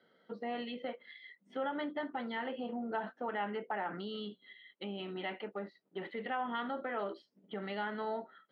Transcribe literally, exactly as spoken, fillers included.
Entonces él dice, solamente en pañales es un gasto grande para mí. Eh, mira que pues yo estoy trabajando, pero yo me gano